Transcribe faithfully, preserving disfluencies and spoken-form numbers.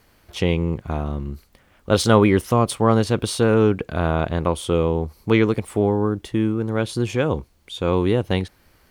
Um, let us know what your thoughts were on this episode, uh, and also what you're looking forward to in the rest of the show. So, yeah, thanks.